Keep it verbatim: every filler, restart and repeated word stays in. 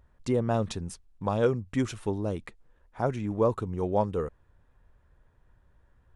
Dear mountains, my own beautiful lake, how do you welcome your wanderer?